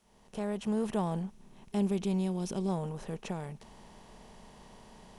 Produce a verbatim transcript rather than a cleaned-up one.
Carriage moved on, and Virginia was alone with her chart.